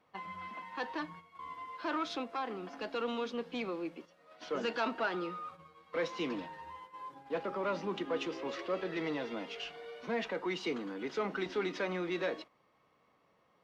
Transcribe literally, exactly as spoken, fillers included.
А так, хорошим парнем, с которым можно пиво выпить. Соня, за компанию. Прости меня. Я только в разлуке почувствовал, что ты для меня значишь. Знаешь, как у Есенина, лицом к лицу лица не увидать.